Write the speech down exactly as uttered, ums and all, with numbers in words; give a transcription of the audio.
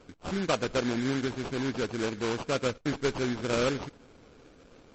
Sfânta pe termen lung este soluția celor două state, în speță Israel